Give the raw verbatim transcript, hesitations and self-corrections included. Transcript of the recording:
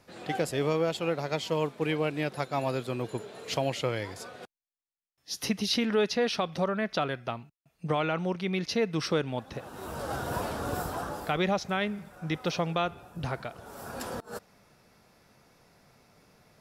ঠিক আছে, এভাবে আসলে ঢাকা শহর পরিবার নিয়ে থাকা আমাদের জন্য খুব সমস্যা হয়ে গেছে। স্থিতিশীল রয়েছে সব ধরনের চালের দাম। ব্রয়লার মুরগি মিলছে দুশো এর মধ্যে। কাবির হাসনাইন, দীপ্ত সংবাদ, ঢাকা।